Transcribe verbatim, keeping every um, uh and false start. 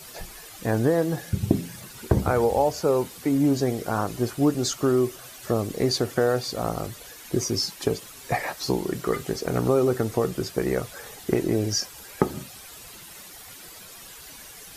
And then I will also be using uh, this wooden screw from Acer Ferris. Uh, this is just absolutely gorgeous, and I'm really looking forward to this video. It is